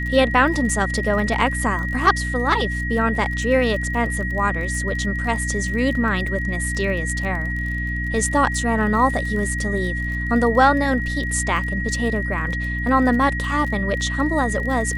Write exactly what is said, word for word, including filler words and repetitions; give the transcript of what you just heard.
He had bound himself to go into exile, perhaps for life, beyond that dreary expanse of waters which impressed his rude mind with mysterious terror. His thoughts ran on all that he was to leave, on the well-known peat stack and potato ground, and on the mud cabin which, humble as it was,